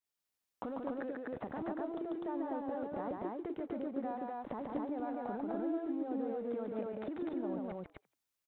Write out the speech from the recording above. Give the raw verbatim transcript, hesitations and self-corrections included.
この曲、坂本龍一さんが歌う大ヒット曲ですが、最近ではこのニュースによる影響で気分が落ち